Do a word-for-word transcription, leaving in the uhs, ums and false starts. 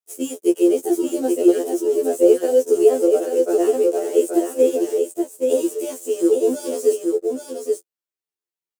Fíjate que en estas últimas semanas he estado estudiando para prepararme para esta feria. Este ha sido uno de los estudios, uno de los